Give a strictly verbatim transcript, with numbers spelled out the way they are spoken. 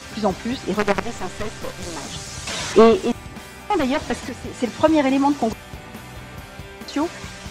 de plus en plus et regarder sans cesse l'image. Et, et d'ailleurs, parce que c'est le premier élément de conclusion,